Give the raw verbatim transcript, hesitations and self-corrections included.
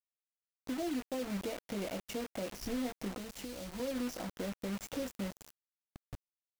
Even before you get to the actual text, you have to go through a whole list of reference cases.